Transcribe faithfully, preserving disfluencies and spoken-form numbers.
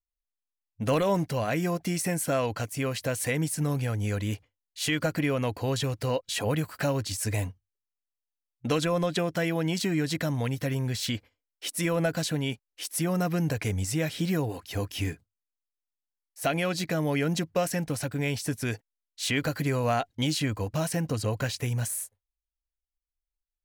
ドローンと アイオーティー センサーを活用した精密農業により、収穫量の向上と省力化を実現。土壌の状態をにじゅうよじかんモニタリングし、必要な箇所に必要な分だけ水や肥料を供給。作業時間を よんじゅっパーセント 削減しつつ、収穫量は にじゅうごパーセント 増加しています。